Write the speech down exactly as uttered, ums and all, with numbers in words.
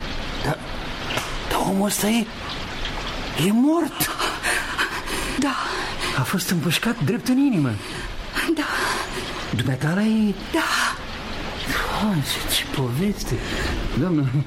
Da, da omul ăsta e, e mort. Da. A fost împușcat drept în inimă. Da. Dumneata ăla e... Da. Oh, ce, ce poveste. Doamnă,